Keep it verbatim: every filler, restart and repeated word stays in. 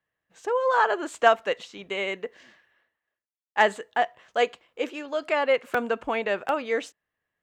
So a lot of the stuff that she did, as uh, like, if you look at it from the point of, oh, you're